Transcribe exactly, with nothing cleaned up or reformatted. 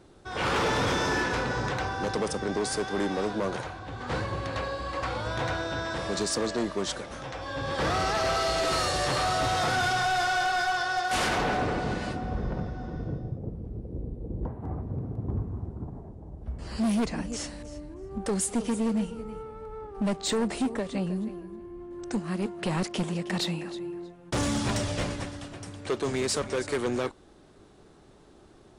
मैं तो बस अपने दोस्त से थोड़ी मदद मांग रहा हूं, मुझे समझने की कोशिश करना। नहीं राज, दोस्ती के लिए नहीं, मैं जो भी कर रही हूँ तुम्हारे प्यार के लिए कर रही हूँ। तो तुम ये सब करके वृंदा